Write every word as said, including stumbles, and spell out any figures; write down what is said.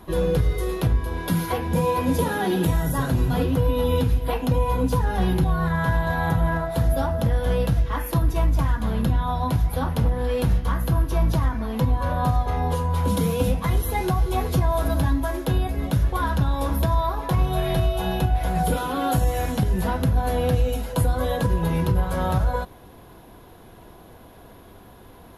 Khách đến chơi nhà rằng mấy khi khách đến chơi nhà, rót lời hát xuống chén trà mời nhau, rót lời hát xuống chén trà mời nhau. Để anh sẽ một miếng trầu rồi rằng vẫn tiết qua cầu gió bay. Gió em đừng hát hay, gió em đừng nhìn nào.